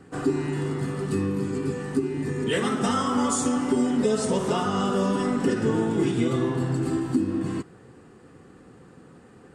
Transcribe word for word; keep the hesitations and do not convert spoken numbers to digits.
Levantamos un mundo esfozado entre tú y yo.